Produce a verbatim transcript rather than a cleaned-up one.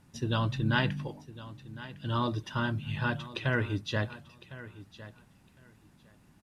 down to nightfall, and all the time he had to carry his jacket.